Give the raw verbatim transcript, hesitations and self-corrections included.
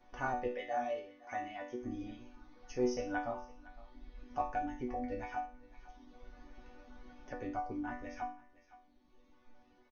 ถ้าเป็นไปได้ภายในอาทิตย์นี้ช่วยเซ็นแล้วก็ตอบกลับมาที่ผมด้วยนะครับจะเป็นพระคุณมากเลยครับ